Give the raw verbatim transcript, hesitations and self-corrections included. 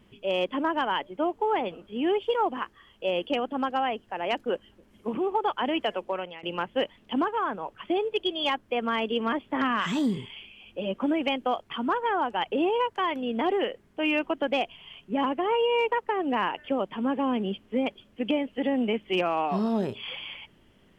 えー、多摩川児童公園自由広場、えー、京王多摩川駅から約ごふんほど歩いたところにあります多摩川の河川敷にやってまいりました。はい、えー、このイベント、多摩川が映画館になるということで、野外映画館が今日多摩川に出演、出現するんですよ。はい、